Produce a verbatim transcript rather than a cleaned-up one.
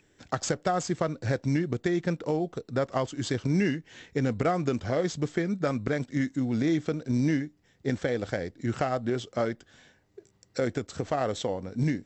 Acceptatie van het nu betekent ook dat als u zich nu in een brandend huis bevindt, dan brengt u uw leven nu in veiligheid. U gaat dus uit, uit het gevarenzone, nu.